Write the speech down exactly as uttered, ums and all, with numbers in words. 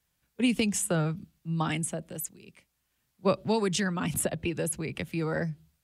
What do you think's the mindset this week? What What would your mindset be this week if you were